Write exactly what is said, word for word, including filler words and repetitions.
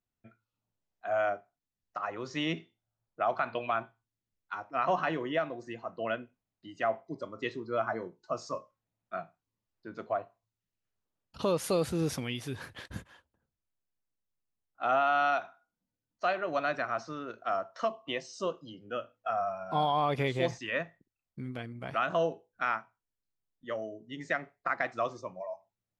呃打游戏，然后看动漫啊，然后还有一样东西很多人比较不怎么接触，就是还有特色啊，就这块。特色是什么意思？呃，在日文来讲，它是呃特别摄影的呃哦 ，OK OK，缩写，明白明白。然后啊，有印象大概知道是什么咯。